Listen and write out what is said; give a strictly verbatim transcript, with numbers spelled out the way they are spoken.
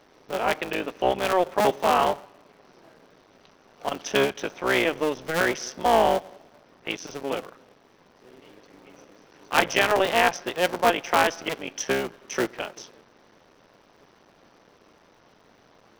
that I can do the full mineral profile on two to three of those very small pieces of liver. I generally ask that everybody tries to get me two true cuts.